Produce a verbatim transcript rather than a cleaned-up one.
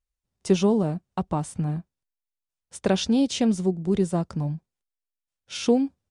Тяжелая, опасная. Страшнее, чем звук бури за окном. Шум,